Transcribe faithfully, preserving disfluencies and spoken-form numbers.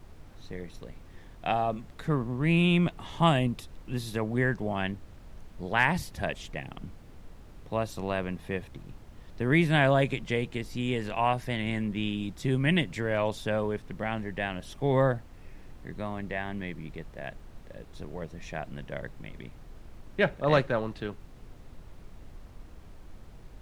Seriously. Um, Kareem Hunt, this is a weird one. Last touchdown, plus eleven fifty. The reason I like it, Jake, is he is often in the two-minute drill, so if the Browns are down a score, you're going down, maybe you get that. That's worth a shot in the dark, maybe. Yeah, I like that one, too.